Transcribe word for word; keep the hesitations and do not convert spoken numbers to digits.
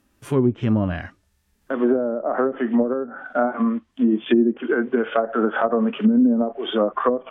before we came on air? It was a, a horrific murder. Um, you see the, the effect that it's had on the community, and that was across